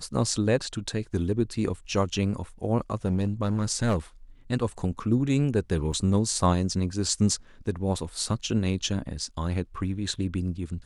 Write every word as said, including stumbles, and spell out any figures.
thus led to take the liberty of judging of all other men by myself, and of concluding that there was no science in existence that was of such a nature as I had previously been given